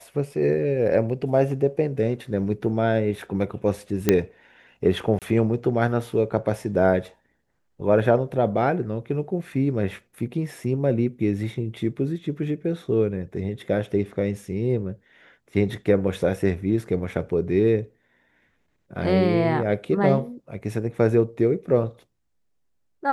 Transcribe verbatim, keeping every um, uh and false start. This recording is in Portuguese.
se você é muito mais independente, né? Muito mais, como é que eu posso dizer? Eles confiam muito mais na sua capacidade. Agora já no trabalho, não que não confie, mas fica em cima ali, porque existem tipos e tipos de pessoa, né? Tem gente que acha que tem que ficar em cima, tem gente que quer mostrar serviço, quer mostrar poder. Aí É, aqui mas não. Aqui você tem que fazer o teu e pronto.